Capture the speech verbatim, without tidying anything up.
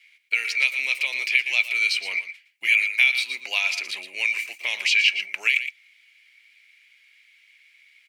There is nothing left on the table after this one. We had an absolute blast. It was a wonderful conversation. We break.